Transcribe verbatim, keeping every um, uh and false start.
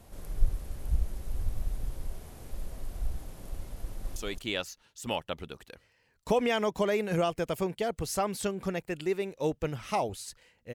Så Ikeas smarta produkter. Kom gärna och kolla in hur allt detta funkar på Samsung Connected Living Open House.